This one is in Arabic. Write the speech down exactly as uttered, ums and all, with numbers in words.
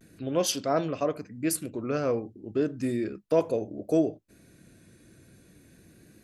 منشط عام لحركة الجسم كلها، وبيدي طاقة وقوة.